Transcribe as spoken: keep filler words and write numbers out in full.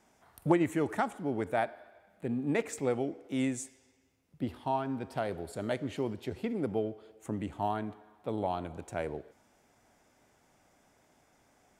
When you feel comfortable with that, the next level is behind the table. So making sure that you're hitting the ball from behind the line of the table.